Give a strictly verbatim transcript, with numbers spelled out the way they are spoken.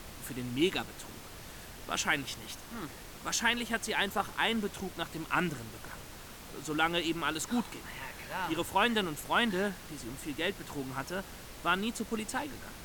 Für den Megabetrug? Wahrscheinlich nicht. Hm. Wahrscheinlich hat sie einfach einen Betrug nach dem anderen begangen. Solange eben alles gut ging. Ja, klar. Ihre Freundinnen und Freunde, die sie um viel Geld betrogen hatte, waren nie zur Polizei gegangen.